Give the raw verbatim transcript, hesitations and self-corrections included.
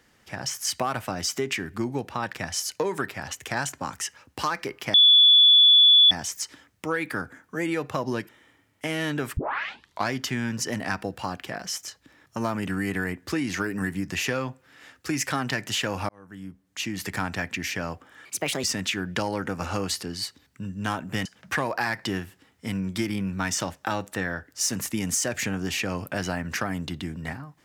Spotify, Stitcher, Google Podcasts, Overcast, CastBox, Pocket Casts, Breaker, Radio Public, and of course, iTunes and Apple Podcasts. Allow me to reiterate, please rate and review the show. Please contact the show however you choose to contact your show, especially since your dullard of a host has not been proactive in getting myself out there since the inception of the show as I am trying to do now.